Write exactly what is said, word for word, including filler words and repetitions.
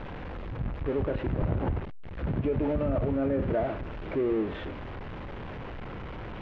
pero casi todas. Yo tengo una, una letra que es